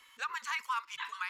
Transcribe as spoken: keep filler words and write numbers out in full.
แล้วมันใช่ความผิดกูไหม